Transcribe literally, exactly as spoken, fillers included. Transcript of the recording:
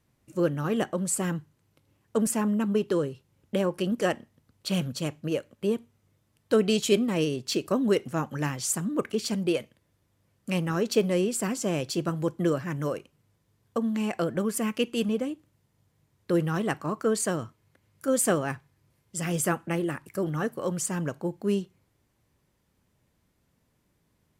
Vừa nói là ông Sam. Ông Sam năm mươi tuổi, đeo kính cận, chèm chẹp miệng tiếp. Tôi đi chuyến này chỉ có nguyện vọng là sắm một cái chăn điện. Nghe nói trên ấy giá rẻ chỉ bằng một nửa Hà Nội. Ông nghe ở đâu ra cái tin ấy đấy? Tôi nói là có cơ sở. Cơ sở à? Dài giọng đay lại câu nói của ông Sam là cô Quy.